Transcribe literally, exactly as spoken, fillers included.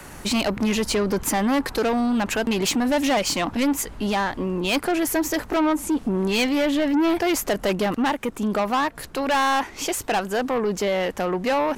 później obniżyć ją do ceny, którą na przykład mieliśmy we wrześniu. Więc ja nie korzystam z tych promocji, nie wierzę w nie. To jest strategia marketingowa, która się sprawdza, bo ludzie to lubią.